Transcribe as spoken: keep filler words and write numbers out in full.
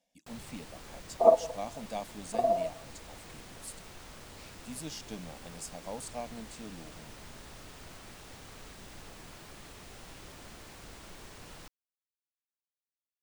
die Unfehlbarkeit sprach und dafür sein Lehramt aufgeben musste. Diese Stimme eines herausragenden Theologen